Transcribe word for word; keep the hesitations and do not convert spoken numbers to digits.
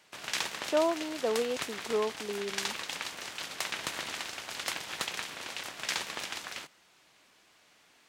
Show me the way to Grove Lane.